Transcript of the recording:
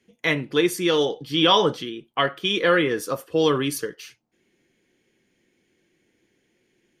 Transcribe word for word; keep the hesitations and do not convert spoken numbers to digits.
and glacial geology are key areas of polar research.